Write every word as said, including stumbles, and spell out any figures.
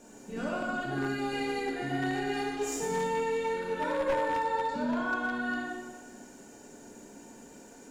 Your name is sacred.